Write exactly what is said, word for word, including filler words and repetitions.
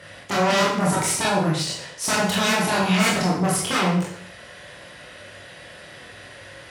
The light was extinguished. Sometimes the inhabitant was killed.